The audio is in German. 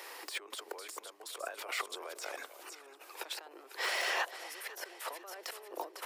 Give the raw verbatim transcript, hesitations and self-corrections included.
zu bolzen, dann musst du einfach schon soweit sein. Verstanden. Also so viel zu den Vorbereitungen und